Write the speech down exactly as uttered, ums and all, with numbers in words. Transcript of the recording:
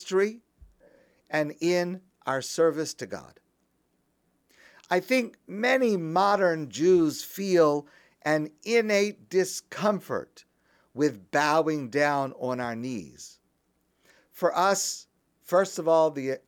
history and in our service to God. I think many modern Jews feel an innate discomfort with bowing down on our knees. For us, first of all, the